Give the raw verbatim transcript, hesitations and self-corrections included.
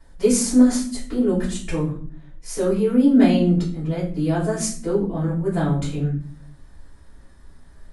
This must be looked to, so he remained and let the others go on without him.